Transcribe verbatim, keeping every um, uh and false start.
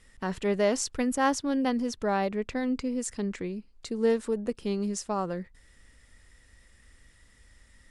After this, Prince Asmund and his bride returned to his country to live with the king his father.